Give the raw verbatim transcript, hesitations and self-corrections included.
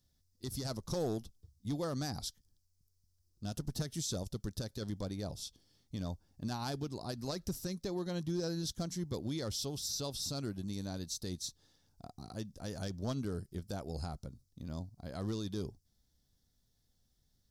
if you have a cold, you wear a mask. Not to protect yourself, to protect everybody else. You know, and now I would, I'd like to think that we're going to do that in this country, but we are so self-centered in the United States. I, I, I wonder if that will happen. You know, I, I really do.